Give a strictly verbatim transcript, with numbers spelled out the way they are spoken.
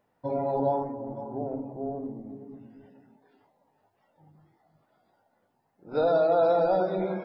ربكم ذلك